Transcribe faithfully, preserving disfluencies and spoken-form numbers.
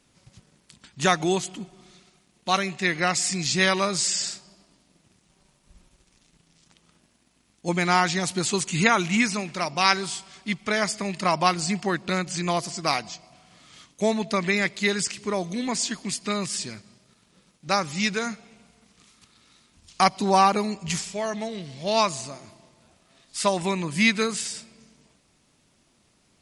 de agosto para entregar singelas homenagem às pessoas que realizam trabalhos e prestam trabalhos importantes em nossa cidade, como também aqueles que por alguma circunstância da vida atuaram de forma honrosa, salvando vidas